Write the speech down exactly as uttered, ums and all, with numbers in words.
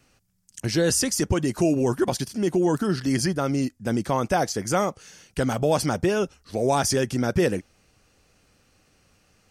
je sais que c'est pas des coworkers, parce que tous mes coworkers, je les ai dans mes, dans mes contacts. Par exemple, quand ma boss m'appelle, je vais voir c'est elle qui m'appelle.